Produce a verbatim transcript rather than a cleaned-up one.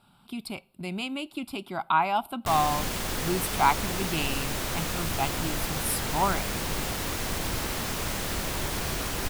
You ta- they may make you take your eye off the ball, lose track of the game, and prevent you from scoring.